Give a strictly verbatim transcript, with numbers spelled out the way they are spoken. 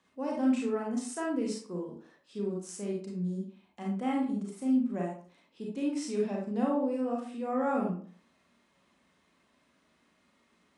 "Why don't you run a Sunday school?" he would say to me, and then in the same breath, "He thinks you have no will of your own."